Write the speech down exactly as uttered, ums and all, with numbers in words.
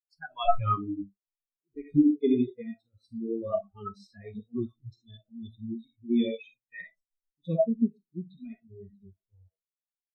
it's kind of like um, they're kind of getting it down to a smaller kind of stage, almost intimate, almost music video effect, which I think is good to make more into it.